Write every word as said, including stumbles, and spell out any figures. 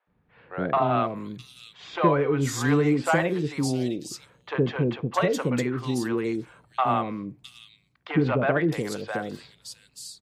Right. Um, so it was really exciting to see to, to, to play somebody who really um, gives up everything in a sense.